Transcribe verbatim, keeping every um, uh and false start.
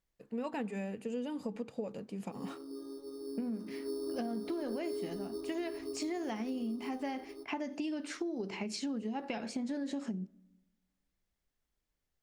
没有感觉就是任何不妥的地方啊。嗯，呃，对，我也觉得，就是其实蓝盈她在她的第一个初舞台，其实我觉得她表现真的是很